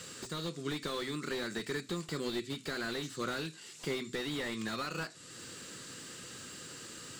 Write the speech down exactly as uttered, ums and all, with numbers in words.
El Estado publica hoy un Real Decreto que modifica la ley foral que impedía en Navarra